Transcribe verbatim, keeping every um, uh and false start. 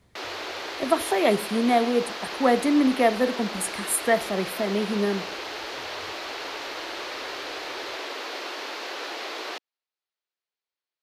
Efallai iaith ni newid ac wedyn mynd i gerdded o gwmpas castell ar ei phen ei hunan.